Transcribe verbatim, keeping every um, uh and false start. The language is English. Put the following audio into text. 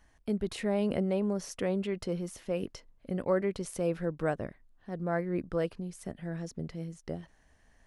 in betraying a nameless stranger to his fate in order to save her brother, had Marguerite Blakeney sent her husband to his death.